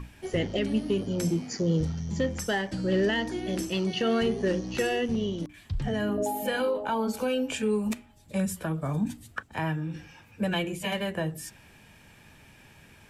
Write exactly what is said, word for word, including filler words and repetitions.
and everything in between. Sit back, relax, and enjoy the journey. Hello. So I was going through Instagram, um, then I decided that